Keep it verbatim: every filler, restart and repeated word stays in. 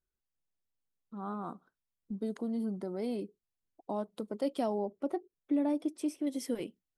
हाँ, बिल्कुल नहीं सुनते भाई। और तो पता है क्या हुआ, पता है लड़ाई किस चीज की वजह से हुई?